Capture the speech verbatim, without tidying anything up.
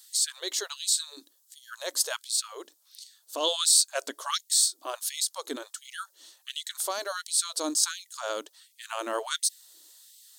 So make sure to listen for your next episode. Follow us at The Crux on Facebook and on Twitter, and you can find our episodes on SoundCloud and on our website.